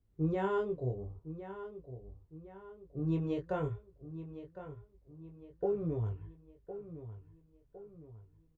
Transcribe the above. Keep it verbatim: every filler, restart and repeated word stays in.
nyango, nyango, nyango, nyimyekan, nyimyekan, onywan, onywan, onywan.